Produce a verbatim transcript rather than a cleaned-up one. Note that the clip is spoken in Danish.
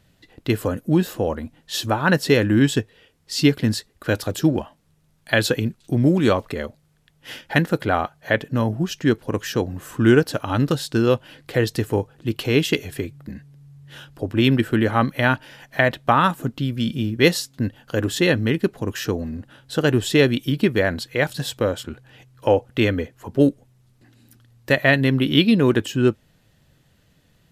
det for en udfordring svarende til at løse cirklens kvadratur, altså en umulig opgave. Han forklarer, at når husdyrproduktionen flytter til andre steder, kaldes det for lækageeffekten. Problemet ifølge ham er, at bare fordi vi i Vesten reducerer mælkeproduktionen, så reducerer vi ikke verdens efterspørgsel og dermed forbrug. Der er nemlig ikke noget, der tyder